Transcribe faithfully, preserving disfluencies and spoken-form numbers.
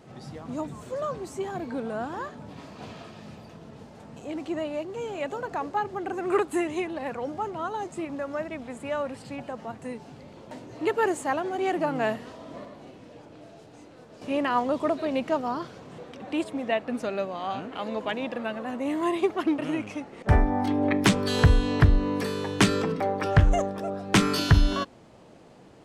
எவ்வளோ பிஸியாக இருக்குல்ல. எனக்கு இதை எங்கே எதோட கம்பேர் பண்ணுறதுன்னு கூட தெரியல. ரொம்ப நாளாச்சு இந்த மாதிரி பிஸியாக ஒரு ஸ்ட்ரீட்டை பார்த்து. இங்கே பாரு சிலை மாதிரியே இருக்காங்க. ஏ நான் அவங்க கூட போய் நிற்கவா? டீச் மீ தட்னு சொல்லவா? அவங்க பண்ணிகிட்டு இருந்தாங்களா அதே மாதிரி பண்ணுறதுக்கு.